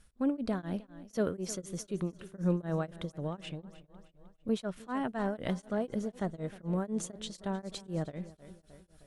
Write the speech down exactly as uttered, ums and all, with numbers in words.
When we die, so at least says the student for whom my wife does the washing, we shall fly about as light as a feather from one such a star to the other.